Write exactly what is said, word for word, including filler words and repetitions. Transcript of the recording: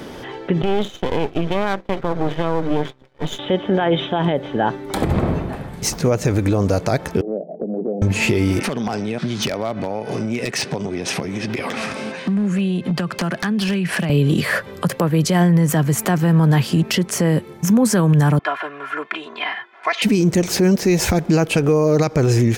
gdyż idea tego muzeum jest szczytna i szlachetna. Sytuacja wygląda tak, że to muzeum dzisiaj formalnie nie działa, bo nie eksponuje swoich zbiorów. Mówi dr Andrzej Frejlich, odpowiedzialny za wystawę Monachijczycy w Muzeum Narodowym w Lublinie. Właściwie interesujący jest fakt, dlaczego Rapperswil